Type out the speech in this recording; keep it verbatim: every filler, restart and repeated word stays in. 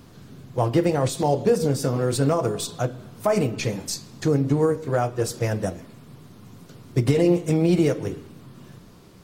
while giving our small business owners and others a fighting chance to endure throughout this pandemic. Beginning immediately,